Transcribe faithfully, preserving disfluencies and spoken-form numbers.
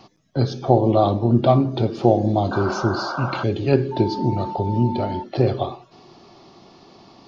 Es por la abundante forma de sus ingredientes una comida entera.